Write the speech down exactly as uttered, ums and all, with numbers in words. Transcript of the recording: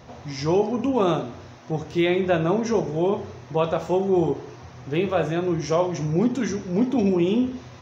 jogo do ano, porque ainda não jogou. Botafogo vem fazendo jogos muito, muito ruins